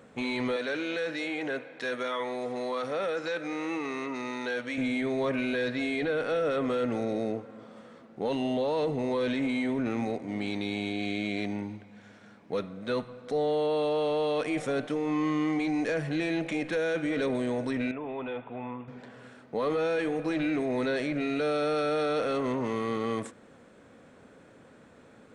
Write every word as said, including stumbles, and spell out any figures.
الذين اتبعوه وهذا النبي والذين آمنوا والله ولي المؤمنين ودت طائفة من أهل الكتاب لو يضلونكم وما يضلون إلا أنفسهم